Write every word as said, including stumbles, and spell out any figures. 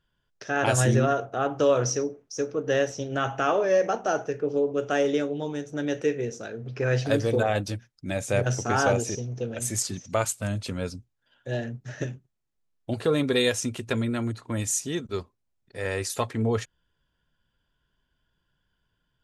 Cara, mas eu Assim, a- adoro. Se eu, se eu puder, assim, Natal é batata, que eu vou botar ele em algum momento na minha T V, sabe? Porque eu acho é muito fofo. verdade. Nessa época o pessoal Engraçado, assi- assim, também. assiste bastante mesmo. É. Um que eu lembrei, assim, que também não é muito conhecido, é Stop Motion.